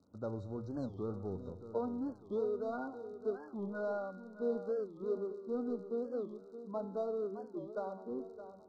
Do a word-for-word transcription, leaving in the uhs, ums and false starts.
dallo svolgimento del voto. Ogni sera c'è una breve risoluzione per mandare i risultati